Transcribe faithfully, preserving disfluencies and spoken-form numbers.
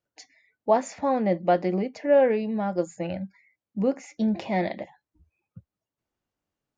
was founded by the literary magazine Books in Canada.